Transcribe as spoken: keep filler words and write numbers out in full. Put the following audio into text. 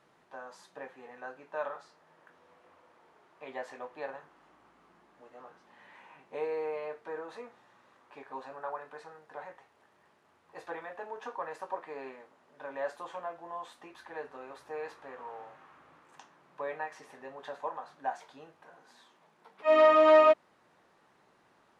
prefieren las guitarras, ellas se lo pierden, muy de malas. Eh, pero sí, que causen una buena impresión entre la gente. Experimenten mucho con esto porque en realidad estos son algunos tips que les doy a ustedes, pero pueden existir de muchas formas. Las quintas,